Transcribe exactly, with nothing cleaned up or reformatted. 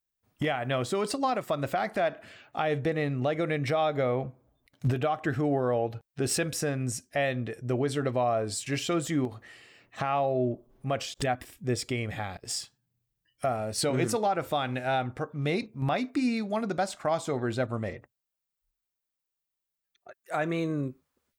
Yeah, no, so it's a lot of fun. The fact that I've been in Lego Ninjago, the Doctor Who world, The Simpsons, and The Wizard of Oz just shows you how much depth this game has. Uh, so mm. it's a lot of fun. Um, may, might be one of the best crossovers ever made. I mean,